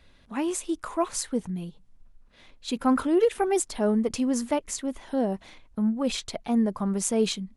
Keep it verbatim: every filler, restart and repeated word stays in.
Why is he cross with me? She concluded from his tone that he was vexed with her and wished to end the conversation.